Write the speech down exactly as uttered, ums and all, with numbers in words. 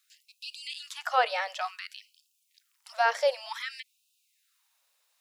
بدون اینکه کاری انجام بدیم و خیلی مهمه